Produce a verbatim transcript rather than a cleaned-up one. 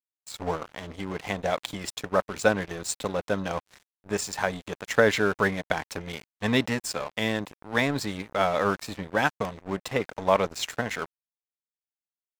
were, and he would hand out keys to representatives to let them know, this is how you get the treasure, bring it back to me. And they did so. And Ramsay, uh, or excuse me, Rathbone would take a lot of this treasure.